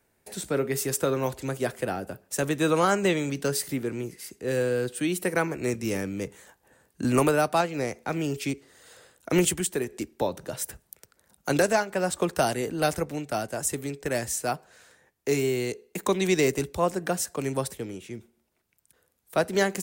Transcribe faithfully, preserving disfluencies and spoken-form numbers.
Spero che sia stata un'ottima chiacchierata. Se avete domande vi invito a scrivermi eh, su Instagram nei D M. Il nome della pagina è Amici, Amici più stretti podcast. Andate anche ad ascoltare l'altra puntata se vi interessa e, e condividete il podcast con i vostri amici. Fatemi anche